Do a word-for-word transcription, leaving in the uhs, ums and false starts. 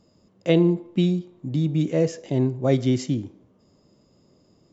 N P D B S and Y J C